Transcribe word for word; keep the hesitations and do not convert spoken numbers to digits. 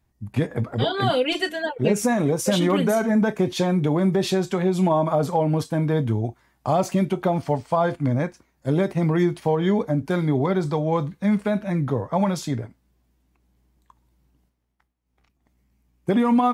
Get, no, no, read it in Arabic. Listen, listen. Your Prince. Dad in the kitchen doing dishes to his mom, as all Muslims they do. Ask him to come for five minutes and let him read it for you and tell me where is the word infant and girl. I want to see them. Tell your mom.